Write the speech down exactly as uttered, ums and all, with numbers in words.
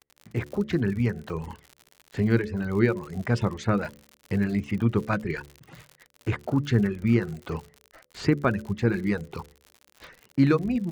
Escuchen el viento, señores en el gobierno, en Casa Rosada, en el Instituto Patria. Escuchen el viento, sepan escuchar el viento. Y lo mismo